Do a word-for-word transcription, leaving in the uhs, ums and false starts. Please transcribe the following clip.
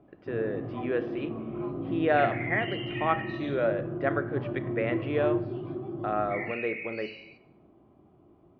to, to U S C. He uh, apparently talked to uh, Denver coach Vic Fangio uh, when they when they